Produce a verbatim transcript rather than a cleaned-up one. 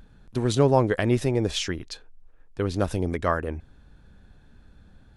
There was no longer anything in the street. There was nothing in the garden.